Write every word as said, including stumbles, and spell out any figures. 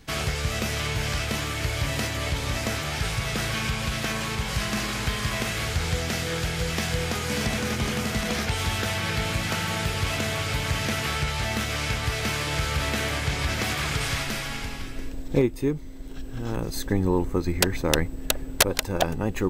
Hey YouTube, uh, the screen's a little fuzzy here, sorry, but uh, Nitro